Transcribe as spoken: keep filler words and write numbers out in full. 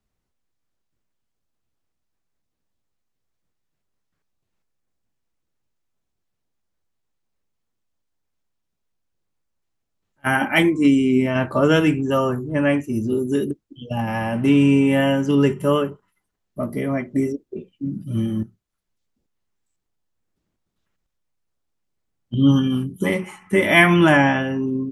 À, anh thì à, có gia đình rồi nên anh chỉ dự dự định là đi à, du lịch thôi, có kế hoạch đi du lịch. Ừ. Ừ. Thế thế em là